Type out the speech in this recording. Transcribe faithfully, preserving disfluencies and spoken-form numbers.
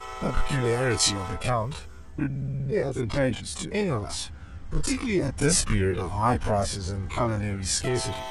A peculiarity of the Count would be advantageous to any of us, particularly at this period of high prices and culinary scarcity.